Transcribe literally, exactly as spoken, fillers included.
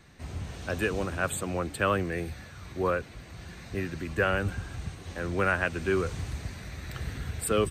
I didn't want to have someone telling me what needed to be done and when I had to do it. So